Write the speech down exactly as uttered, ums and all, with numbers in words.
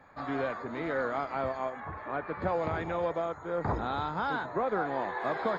Do that to me, or I, I, I'll, I'll have to tell what I know about uh, uh-huh. his brother-in-law. Of course.